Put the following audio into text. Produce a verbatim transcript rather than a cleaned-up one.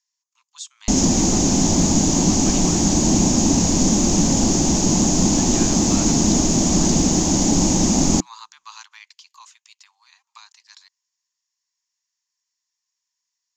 वहाँ पे बाहर बैठ के कॉफी पीते हुए बातें कर रहे हैं।